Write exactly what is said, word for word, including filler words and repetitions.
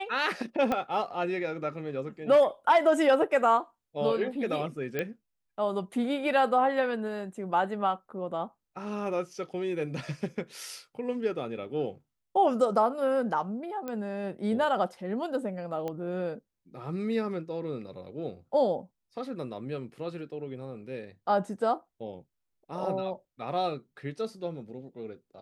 아, 아, 아니, 나 그러면 여섯 개니? 너, 아니, 너 지금 여섯 개다. 어, 너 일곱 개 비기, 남았어, 이제. 어, 너 비기기라도 하려면은 지금 마지막 그거다. 아, 나 진짜 고민이 된다. 콜롬비아도 아니라고. 어, 너, 나는 남미 하면은 이 어, 나라가 제일 먼저 생각나거든. 남미 하면 떠오르는 나라라고? 어, 사실 난 남미 하면 브라질이 떠오르긴 하는데, 아, 진짜? 어. 아, 나, 어, 나라 글자 수도 한번 물어볼 걸 그랬다.